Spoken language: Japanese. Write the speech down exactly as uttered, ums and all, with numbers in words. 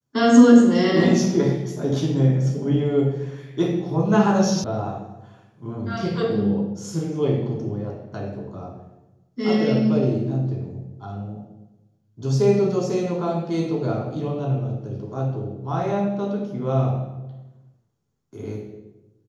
あ、そうですね。嬉しく最近ね、そういう、え、こんな話が、うん、結構鋭いことをやったりとか、へあとやっぱり、え。なんていうのあの、女性と女性の関係とか、いろんなのがあったりとか、あと、前やった時は、えー